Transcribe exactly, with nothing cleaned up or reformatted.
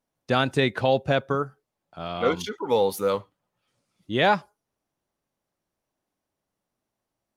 Dante Culpepper. Um, no Super Bowls, though. Yeah.